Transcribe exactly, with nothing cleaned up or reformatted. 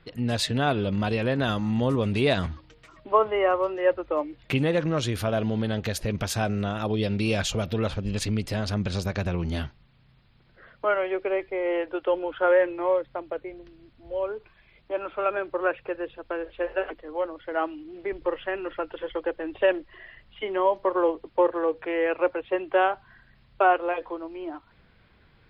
Nacional. Maria Elena, molt bon dia. Bon dia, bon dia a tothom. Quina diagnosi fa del moment en què estem passant avui en dia, sobretot les petites i mitjanes empreses de Catalunya? Bueno, jo crec que tothom ho sabem, no? Estan patint molt, ja no solament per les que desapareixeran, que bueno, serà un vint per cent, nosaltres és el que pensem, sinó per lo, per lo que representa per l'economia.